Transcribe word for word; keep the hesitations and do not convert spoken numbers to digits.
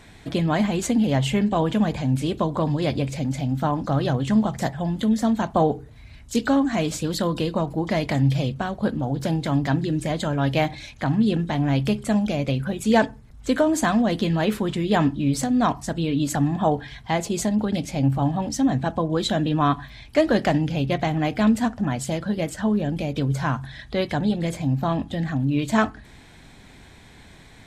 健委喺星期日宣布，將會停止報告每日疫情情況，改由中國疾控中心發布。浙江係少數幾個估計近期包括冇症狀感染者在內嘅感染病例激增嘅地區之一。浙江省衛健委副主任余新樂十二月二十五號喺一次新冠疫情防控新聞發佈會上邊話，根據近期嘅病例監測同埋社區嘅抽樣嘅調查，對感染嘅情況進行預測。